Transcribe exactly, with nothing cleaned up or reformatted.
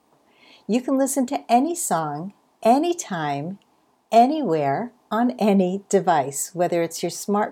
You can listen to any song, anytime, anywhere, on any device, whether it's your smartphone